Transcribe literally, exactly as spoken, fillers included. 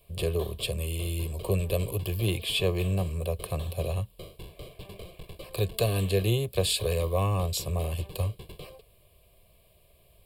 Jalochani Mukundam Udvikshya Vinamrakandhara Kritanjali Prashrayavan Samahita